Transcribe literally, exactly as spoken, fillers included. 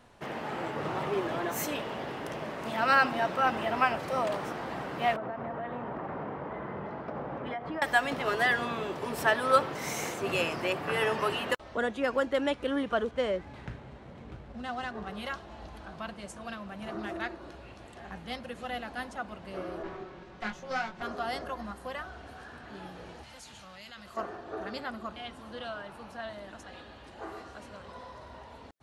Más lindo, ¿no? Sí. Mi mamá, mi papá, mis hermanos, todos. Me iba a contar bien re lindo. Y las chicas también te mandaron un, un saludo, así que te describieron un poquito. Bueno, chicas, cuéntenme qué es Luli para ustedes. Una buena compañera, aparte de ser buena compañera, es una crack, dentro y fuera de la cancha, porque te ayuda tanto adentro como afuera. Y qué sé yo, es la mejor. Para mí es la mejor. Es el futuro del futsal de Rosario, básicamente.